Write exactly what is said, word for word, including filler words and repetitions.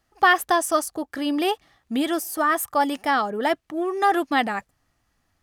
Pasta ससको क्रिमले मेरो श्वासकलिकाहरूलाई पूर्ण रूपमा ढाक्यो।